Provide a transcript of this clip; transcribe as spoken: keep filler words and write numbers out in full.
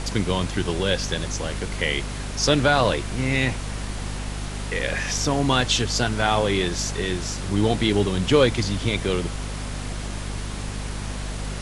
it's been going through the list, and it's like, okay, Sun Valley, yeah, yeah, so much of Sun Valley is is we won't be able to enjoy because you can't go to the